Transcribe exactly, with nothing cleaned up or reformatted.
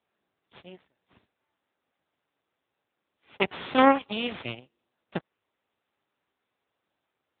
Jesus. It's so easy